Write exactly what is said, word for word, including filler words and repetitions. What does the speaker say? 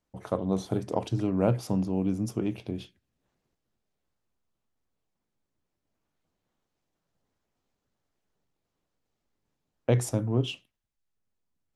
Auch gerade das vielleicht auch diese Raps und so, die sind so eklig. Egg-Sandwich.